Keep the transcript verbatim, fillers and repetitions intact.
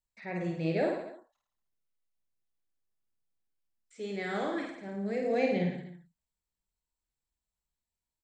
¿Jardinero? Sí, ¿no? Está muy buena.